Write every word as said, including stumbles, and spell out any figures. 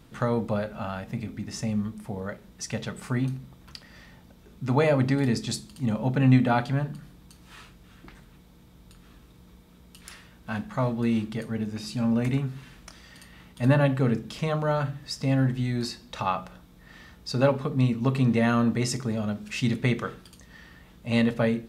Pro, but uh, I think it would be the same for SketchUp Free. The way I would do it is just, you know, open a new document. I'd probably get rid of this young lady. And then I'd go to Camera, Standard Views, Top. So that'll put me looking down basically on a sheet of paper. And if I